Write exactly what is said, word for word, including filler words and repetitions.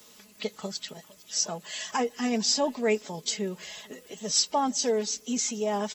get close to it. So I, I am so grateful to the sponsors, E C F,